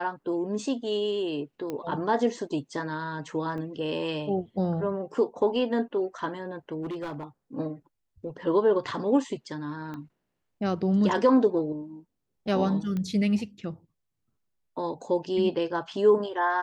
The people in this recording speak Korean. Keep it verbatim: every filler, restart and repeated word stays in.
나랑 또 음식이 또 안 어, 맞을 수도 있잖아, 좋아하는 게. 어, 어. 그러면 그, 거기는 또 가면은 또 우리가 막, 어, 뭐 별거 별거 다 먹을 수 있잖아. 야, 너무 좋, 야경도 보고, 야, 어, 완전 진행시켜. 어, 거기 내가 비용이랑